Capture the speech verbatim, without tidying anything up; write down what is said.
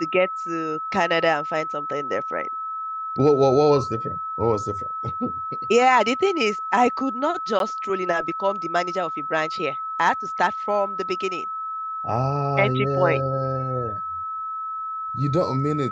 to get to Canada and find something different. What, what, what was different? What was different? Yeah, the thing is, I could not just stroll in and become the manager of a branch here. I had to start from the beginning. Ah, Entry yeah. point. You don't mean it.